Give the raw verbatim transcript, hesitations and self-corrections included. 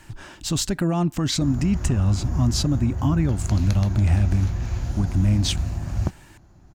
So stick around for some details on some of the audio fun that I'll be having with Mainstream.